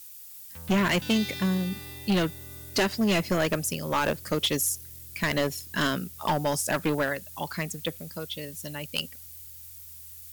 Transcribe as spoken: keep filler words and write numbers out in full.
Yeah, I think, um, you know, definitely I feel like I'm seeing a lot of coaches kind of um, almost everywhere, all kinds of different coaches. And I think